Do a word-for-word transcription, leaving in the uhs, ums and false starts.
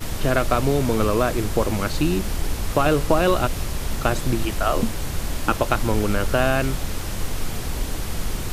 cara kamu mengelola informasi file-file kas digital, apakah menggunakan